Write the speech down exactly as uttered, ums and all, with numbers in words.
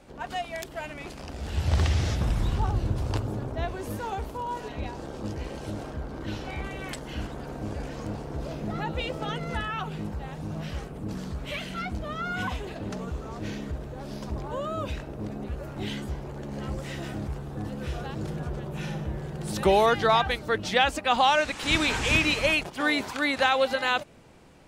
I bet you're in front of me. Oh, that was so fun. Yeah. Happy fun pal. It's my fun. Score dropping for Jessica Hodder, the Kiwi, eighty-eight three three. That was an absolute.